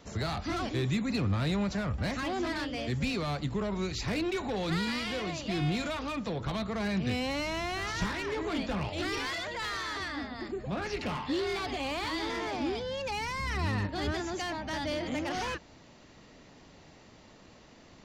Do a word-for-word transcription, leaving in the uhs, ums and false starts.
ですが、はい、えー、ディーブイディー の内容が違うのね。はい、そうなんです。えー、B はイコラブ社員旅行にせんじゅうきゅう三浦半島鎌倉編って、えー、社員旅行行ったの？行きました。マジか。みんなで、はい、いいね。すごい楽しかったです。だから